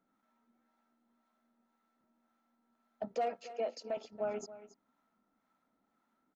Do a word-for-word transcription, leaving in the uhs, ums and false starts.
And don't forget to make him wear his